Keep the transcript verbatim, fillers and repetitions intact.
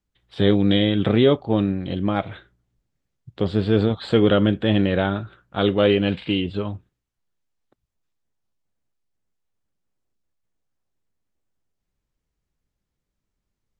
Se une el río con el mar. Entonces eso seguramente genera algo ahí en el piso.